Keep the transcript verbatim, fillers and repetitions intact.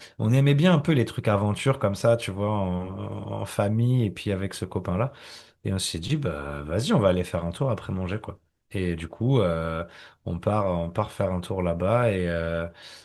On aimait bien un peu les trucs aventures comme ça, tu vois, en, en famille et puis avec ce copain-là. Et on s'est dit, bah vas-y, on va aller faire un tour après manger, quoi. Et du coup, euh, on part, on part faire un tour là-bas et, euh,